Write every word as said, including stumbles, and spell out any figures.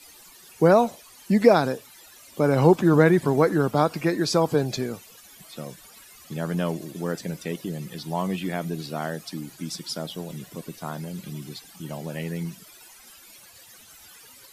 Well, you got it, but I hope you're ready for what you're about to get yourself into. So you never know where it's going to take you, and as long as you have the desire to be successful and you put the time in and you just you don't let anything